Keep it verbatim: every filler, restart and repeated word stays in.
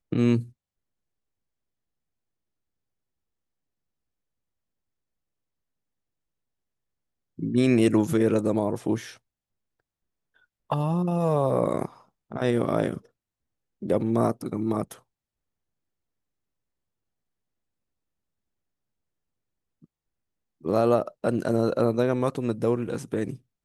امم. مين ايلوفيرا ده؟ معرفوش. اه، ايوه ايوه، جمعته جمعته. لا لا، انا انا انا ده جمعته من الدوري الاسباني.